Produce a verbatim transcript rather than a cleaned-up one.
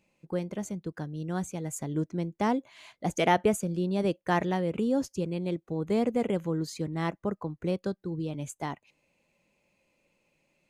encuentras en tu camino hacia la salud mental. Las terapias en línea de Carla Berríos tienen el poder de revolucionar por completo tu bienestar.